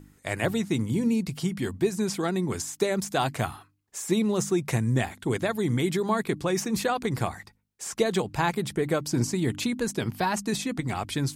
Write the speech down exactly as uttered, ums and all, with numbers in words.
and everything you need to keep your business running with Stamps dot com. Seamlessly connect with every major marketplace and shopping cart. Schedule package pickups and see your cheapest and fastest shipping options